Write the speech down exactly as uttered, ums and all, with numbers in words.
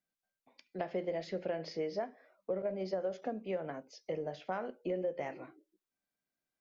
La Federació Francesa organitza dos campionats, el d'asfalt i el de terra.